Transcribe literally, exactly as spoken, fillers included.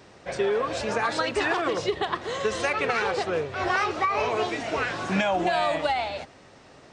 Two? She's Ashley oh two. The second Ashley. No way. No way.